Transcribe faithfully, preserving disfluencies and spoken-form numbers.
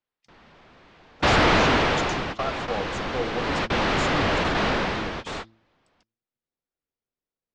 Two platforms for what is known as years.